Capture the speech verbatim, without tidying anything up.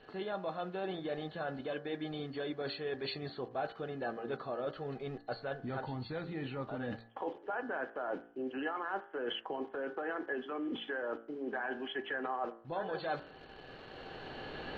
خیلی هم با هم دارین، یعنی اینکه همدیگر ببینین، جایی باشه بشینین صحبت کنین در مورد کاراتون، این اصلا یا کنسرتی اجرا کنین؟ خب صد درصد اینجوری هم هستش، کنسرتایی هم اجرا میشه در گوشه کنار با مجب